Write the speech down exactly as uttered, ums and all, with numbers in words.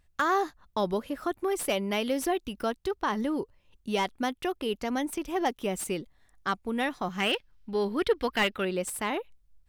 আহ! অৱশেষত মই চেন্নাইলৈ যোৱাৰ টিকটটো পালোঁ। ইয়াত মাত্ৰ কেইটামান ছিটহে বাকী আছিল। আপোনাৰ সহায়ে বহুত উপকাৰ কৰিলে ছাৰ।